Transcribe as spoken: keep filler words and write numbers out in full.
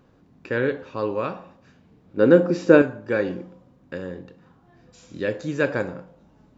Carrot Halwa, Nanakusa Gayu and Yakizakana.